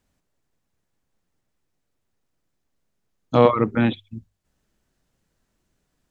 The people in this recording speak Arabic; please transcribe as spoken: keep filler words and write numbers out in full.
اه، ربنا يشفيك.